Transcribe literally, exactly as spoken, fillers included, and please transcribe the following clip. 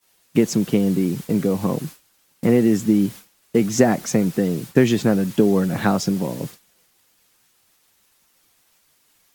get some candy, and go home. And it is the exact same thing. There's just not a door and a house involved.